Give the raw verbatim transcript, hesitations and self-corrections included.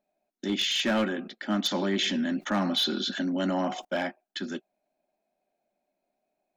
They shouted consolation and promises and went off back to the